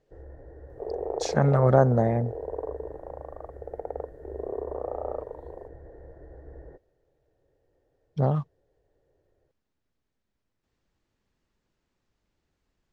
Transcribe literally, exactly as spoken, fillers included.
شالنا ورنا يعني. اه.